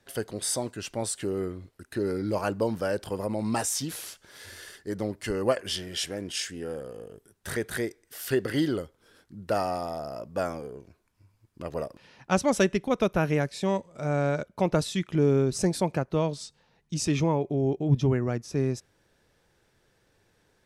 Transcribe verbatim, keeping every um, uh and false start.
Fait qu'on sent que je pense que, que leur album va être vraiment massif. Et donc, euh, ouais, je suis euh, très, très fébrile. Ben, euh, ben voilà. Asma, ça a été quoi, toi, ta réaction euh, quand tu as su que le cinq cent quatorze, il s'est joint au, au Joyride? C'est...